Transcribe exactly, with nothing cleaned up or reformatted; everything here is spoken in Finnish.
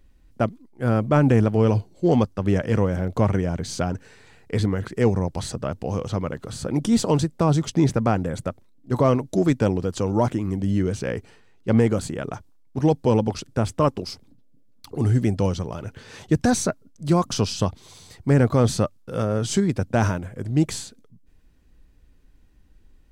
että bändeillä voi olla huomattavia eroja heidän karjäärissään, esimerkiksi Euroopassa tai Pohjois-Amerikassa, niin Kiss on sitten taas yksi niistä bändeistä, joka on kuvitellut, että se on Rocking in the U S A ja mega siellä. Mutta loppujen lopuksi tämä status on hyvin toisenlainen. Ja tässä jaksossa meidän kanssa äh, syitä tähän, että miksi